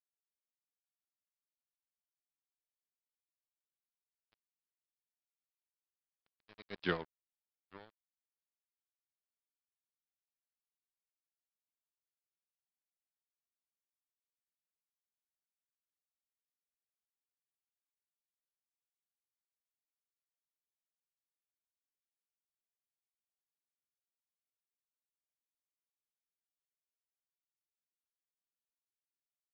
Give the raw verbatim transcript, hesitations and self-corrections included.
job.